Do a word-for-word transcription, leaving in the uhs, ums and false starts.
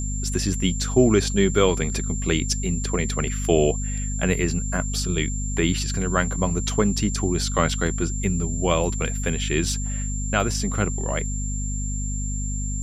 This is the tallest new building to complete in twenty twenty-four, and it is an absolute beast. It's going to rank among the twenty tallest skyscrapers in the world when it finishes. Now, this is incredible, right?